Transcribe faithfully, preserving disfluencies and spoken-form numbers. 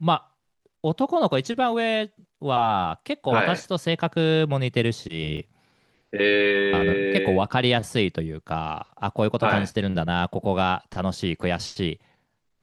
まあ男の子一番上は結構私と性格も似てるし、はい、えー、あの結構分かりやすいというか、あ、こういうこと感じてるんだな、はい、ここが楽しい悔しい